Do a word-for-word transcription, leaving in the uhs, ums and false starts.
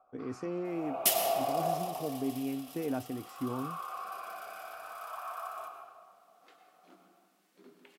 ese, digamos, ese inconveniente de la selección